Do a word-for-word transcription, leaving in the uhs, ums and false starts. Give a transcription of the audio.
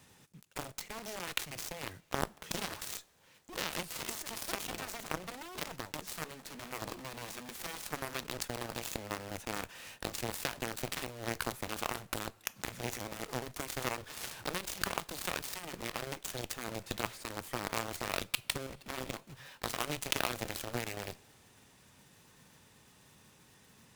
until they're actually fair or close. Yeah, it's, it's, it's, it's unbelievable. It's funny to know that one is, and the first time I went into an audition room with her, and she was sat down to clean my coffee, I was like, oh God, the video, all the pressure on. And then she got up and started singing me, and literally told me to dust on the floor. I was like, can you, I was like, I need to get over this really, really